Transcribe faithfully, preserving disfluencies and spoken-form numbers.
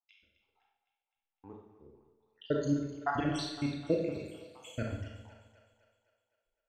Molto. Infatti abbiamo sentito